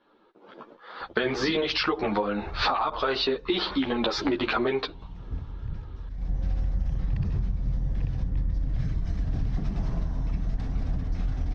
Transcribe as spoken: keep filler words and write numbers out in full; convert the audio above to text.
Wenn Sie nicht schlucken wollen, verabreiche ich Ihnen das Medikament.